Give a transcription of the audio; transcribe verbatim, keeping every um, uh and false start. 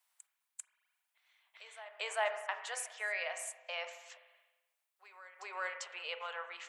is I'm, is I'm, I'm just curious if we were we were to be able to re